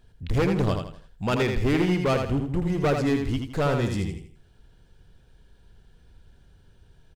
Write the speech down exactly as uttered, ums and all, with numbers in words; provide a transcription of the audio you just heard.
ঢেনঢন মানে ঢেড়ি বা ডুগডুগি বাজিয়ে ভিক্ষা আনে যিনি।